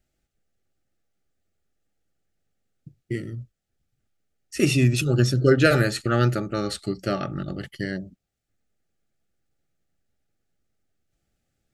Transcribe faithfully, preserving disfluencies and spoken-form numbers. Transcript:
Sì, sì, sì, diciamo che se quel genere sicuramente andrò ad ascoltarmela perché